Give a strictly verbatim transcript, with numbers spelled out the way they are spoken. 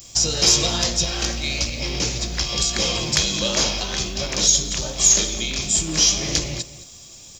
Zwei Tage geht, es kommt immer an, es wird trotzdem nie zu spät.